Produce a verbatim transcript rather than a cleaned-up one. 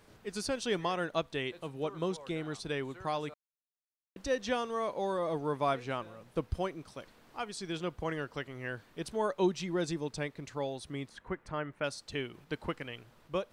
It's essentially a modern update of what most gamers today would probably call a dead genre or a revived genre, the point and click. Obviously there's no pointing or clicking here. It's more O G Resident Evil tank controls meets Quick Time Fest two, the quickening. But